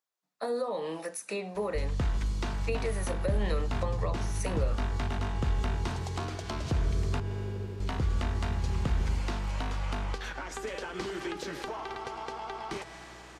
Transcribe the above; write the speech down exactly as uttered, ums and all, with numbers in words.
Along with skateboarding, Fetus is a well-known punk rock singer. I said I'm moving too far.